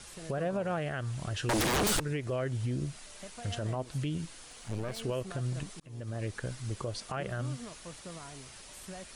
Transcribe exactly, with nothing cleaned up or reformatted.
Wherever I am, I shall regard you and shall not be the less welcomed in America, because I am